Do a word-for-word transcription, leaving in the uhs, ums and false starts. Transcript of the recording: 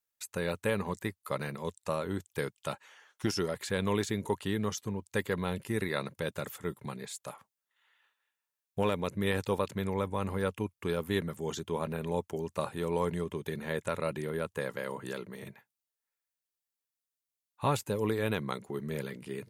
ja Tenho Tikkanen ottaa yhteyttä kysyäkseen, olisinko kiinnostunut tekemään kirjan Peter Frykmanista. Molemmat miehet ovat minulle vanhoja tuttuja viime vuosituhannen lopulta, jolloin jututin heitä radio- ja T V-ohjelmiin. Haaste oli enemmän kuin mielenkiintoinen.